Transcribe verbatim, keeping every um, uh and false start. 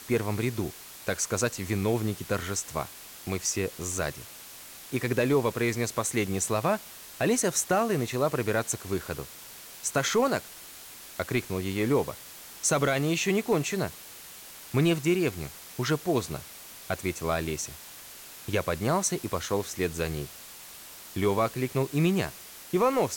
в первом ряду, так сказать, виновники торжества. Мы все сзади. И когда Лёва произнес последние слова, Олеся встала и начала пробираться к выходу. «Сташонок!» — окрикнул ее Лёва. «Собрание еще не кончено». «Мне в деревню, уже поздно», — ответила Олеся. Я поднялся и пошел вслед за ней. Лёва окликнул и меня. «Иванов,